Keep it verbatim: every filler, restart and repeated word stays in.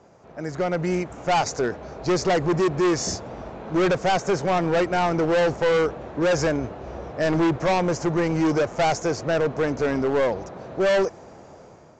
And it's going to be faster, just like we did this. We're the fastest one right now in the world for resin, and we promise to bring you the fastest metal printer in the world. Well,